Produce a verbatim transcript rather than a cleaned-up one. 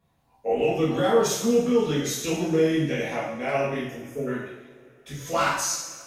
Although the grammar school buildings still remain, they have now been converted to flats